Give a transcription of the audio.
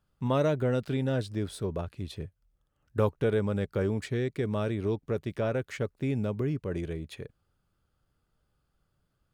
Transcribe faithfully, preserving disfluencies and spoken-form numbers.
મારા ગણતરીના જ દિવસો બાકી છે. ડૉક્ટરે મને કહ્યું છે કે મારી રોગપ્રતિકારક શક્તિ નબળી પડી રહી છે.